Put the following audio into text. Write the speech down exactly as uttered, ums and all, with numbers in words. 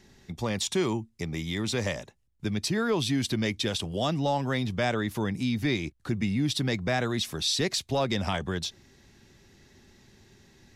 plants too in the years ahead. The materials used to make just one long-range battery for an E V could be used to make batteries for six plug-in hybrids